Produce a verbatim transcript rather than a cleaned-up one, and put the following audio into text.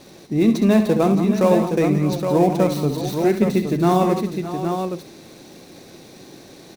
The Internet of Uncontrolled Things brought us the distributed denial of